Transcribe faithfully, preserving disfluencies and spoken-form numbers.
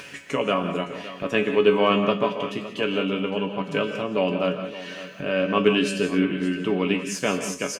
mycket av det andra. Jag tänker på det var en debattartikel eller det var något aktuellt häromdagen där eh, man belyste hur, hur dålig svenska